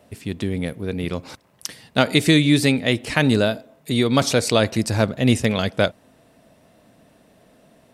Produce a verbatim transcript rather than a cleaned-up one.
if you're doing it with a needle. Now, if you're using a cannula, you're much less likely to have anything like that.